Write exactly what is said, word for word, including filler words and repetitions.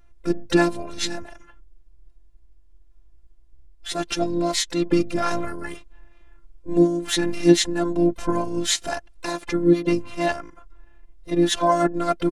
The devil is in him. Such a lusty beguilery moves in his nimble prose that after reading him, it is hard not to